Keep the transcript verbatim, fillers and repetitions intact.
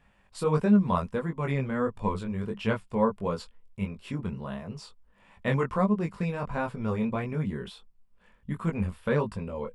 So within a month, everybody in Mariposa knew that Jeff Thorpe was in Cuban lands and would probably clean up half a million by New Year's. You couldn't have failed to know it.